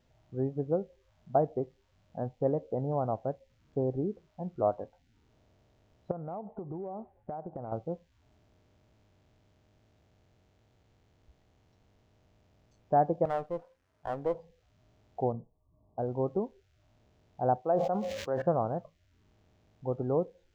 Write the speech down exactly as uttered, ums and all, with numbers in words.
Read results by picks and select any one of it, say read and plot it. So now to do a static analysis, static analysis on this cone, I'll go to, I'll apply some pressure on it, go to loads,